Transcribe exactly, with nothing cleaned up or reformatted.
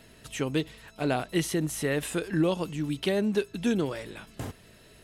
perturbé à la S N C F lors du week-end de Noël.